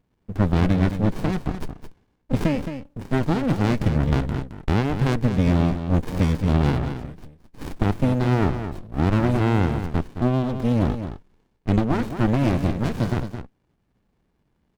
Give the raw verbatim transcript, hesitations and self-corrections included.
providing us with samples. You see, as long as I can remember, I've had to deal with fancy laws. Stuffy laws, watery laws, the full deal. And the worst for me is it messes up